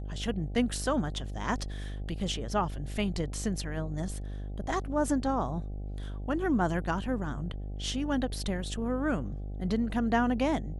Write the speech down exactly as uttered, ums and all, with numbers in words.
I shouldn't think so much of that, because she has often fainted since her illness, but that wasn't all. When her mother got her round, she went upstairs to her room and didn't come down again.